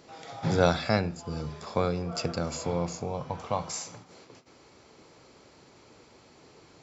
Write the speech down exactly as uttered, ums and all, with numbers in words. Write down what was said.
The hand pointed for four o'clock.